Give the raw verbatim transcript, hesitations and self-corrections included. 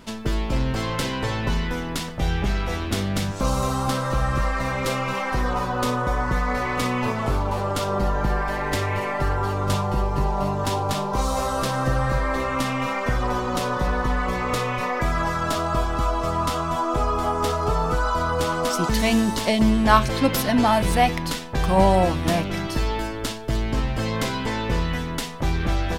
Sie trinkt in Nachtclubs immer Sekt, korrekt.